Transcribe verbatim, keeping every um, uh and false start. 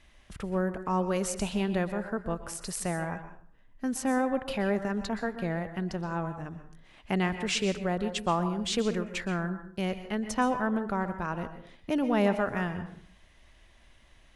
Afterward, always to hand over her books to Sarah, and Sarah would carry them to her garret and devour them. And after she had read each volume, she would return it and tell Ermengarde about it in a way of her own.